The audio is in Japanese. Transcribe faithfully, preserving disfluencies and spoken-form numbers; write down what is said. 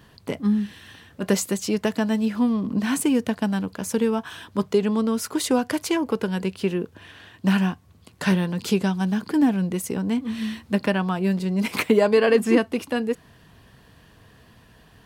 て、うん、私たち豊かな日本、なぜ豊かなのか、それは持っているものを少し分かち合うことができるなら彼らの飢餓がなくなるんですよね、うん、だからまあよんじゅうにねんかんやめられずやってきたんです